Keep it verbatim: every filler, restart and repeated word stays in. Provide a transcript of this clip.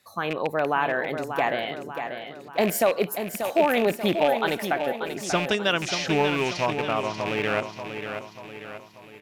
climb over a ladder and just get in. Get in. And so it's and so pouring with people unexpectedly. Something that I'm sure we will talk about on the later